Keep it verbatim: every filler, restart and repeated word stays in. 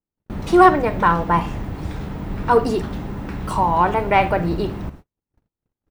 พี่ว่ามันยังเบาไปเอาอีกขอแรงๆกว่านี้อีก